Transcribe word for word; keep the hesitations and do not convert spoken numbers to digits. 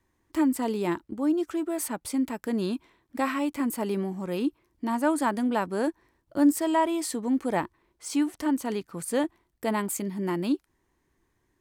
थानसालिया बयनिख्रुइबो साबसिन थाखोनि गाहाय थानसालि महरै नाजावजादोंब्लाबो, ओनसोलारि सुबुंफोरा शिव थानसालिखौसो गोनांसिन होननानै